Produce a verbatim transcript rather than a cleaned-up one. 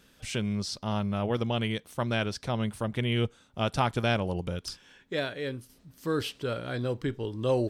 options on uh, where the money from that is coming from. Can you uh, talk to that a little bit? Yeah, and first, uh, I know people know